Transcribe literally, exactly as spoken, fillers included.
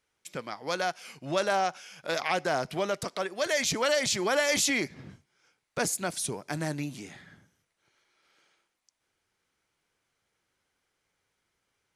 مجتمع ولا ولا عادات ولا تقاليد ولا شيء ولا شيء ولا شيء، بس نفسه أنانية.